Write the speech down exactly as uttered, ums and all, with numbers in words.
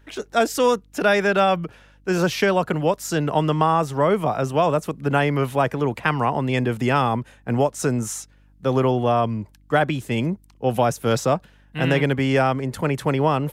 I saw today that um, there's a Sherlock and Watson on the Mars rover as well. That's what the name of like a little camera on the end of the arm, and Watson's the little um, grabby thing, or vice versa. And mm. they're going to be um, in twenty twenty-one